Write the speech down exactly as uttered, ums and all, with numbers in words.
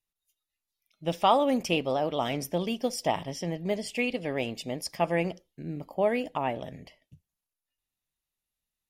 The following table outlines the legal status and administrative arrangements covering Macquarie Island.